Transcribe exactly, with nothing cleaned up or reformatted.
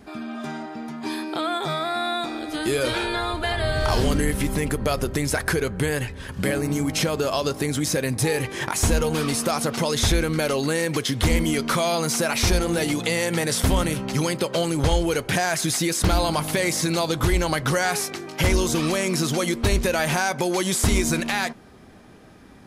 Yeah. I wonder if you think about the things I could have been. Barely knew each other, all the things we said and did. I settle in these thoughts I probably shouldn't meddle in, but you gave me a call and said I shouldn't let you in. Man, it's funny, you ain't the only one with a past who see a smile on my face and all the green on my grass. Halos and wings is what you think that I have, but what you see is an act.